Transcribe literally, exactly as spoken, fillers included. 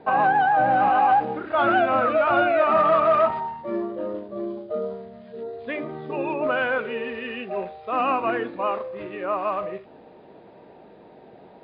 Stava e smartiami